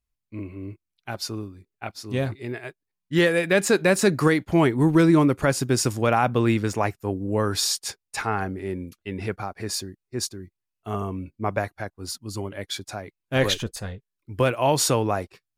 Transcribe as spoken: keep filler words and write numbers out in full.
Mm-hmm. Absolutely. Absolutely. Yeah. And uh, yeah, that's a, that's a great point. We're really on the precipice of what I believe is like the worst time in, in hip hop history, history. Um, my backpack was, was on extra tight, extra but, tight, but also like